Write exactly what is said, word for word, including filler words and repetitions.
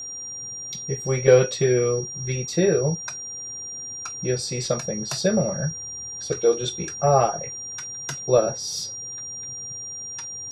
If we go to V two, you'll see something similar, except it'll just be I plus